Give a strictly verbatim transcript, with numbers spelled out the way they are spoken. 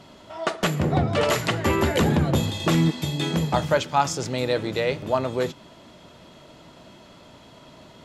Our fresh pasta is made every day, one of which